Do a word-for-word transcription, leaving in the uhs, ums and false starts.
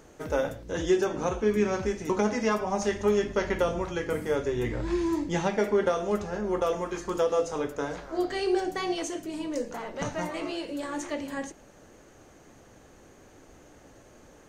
ये जब घर पे भी रहती थी तो कहती थी आप वहाँ से एक एक पैकेट दालमोट लेकर के आ जाइएगा। यहाँ का कोई दालमोट है, वो दालमोट इसको ज्यादा अच्छा लगता है। वो कहीं मिलता नहीं है, सिर्फ यही मिलता है। मैं पहले भी यहाँ से कटिहार से